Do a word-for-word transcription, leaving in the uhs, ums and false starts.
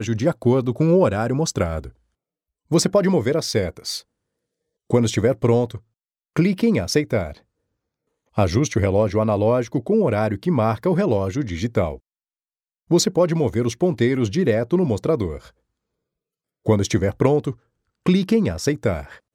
de acordo com o horário mostrado. Você pode mover as setas. Quando estiver pronto, clique em Aceitar. Ajuste o relógio analógico com o horário que marca o relógio digital. Você pode mover os ponteiros direto no mostrador. Quando estiver pronto, clique em Aceitar.